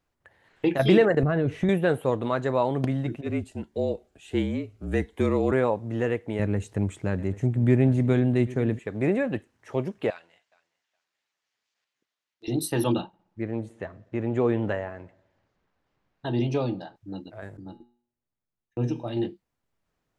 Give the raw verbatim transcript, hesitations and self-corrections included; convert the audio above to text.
Ya Peki bilemedim, hani şu yüzden sordum, acaba onu bildikleri için o şeyi, vektörü oraya bilerek mi yerleştirmişler diye. Çünkü birinci bölümde hiç öyle bir şey yok. Birinci bölümde çocuk yani. birinci sezonda. Birincisi yani. Birinci oyunda yani. Ha birinci oyunda. Anladım. Aynen. Anladım. Çocuk aynen.